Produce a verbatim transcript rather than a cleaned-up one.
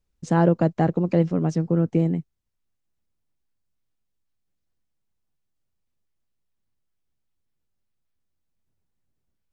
usar o captar como que la información que uno tiene.